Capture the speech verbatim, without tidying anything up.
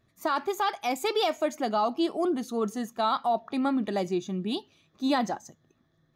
साथ ही साथ ऐसे भी एफर्ट्स लगाओ कि उन रिसोर्सेज का ऑप्टिमम यूटिलाइजेशन भी किया जा सके।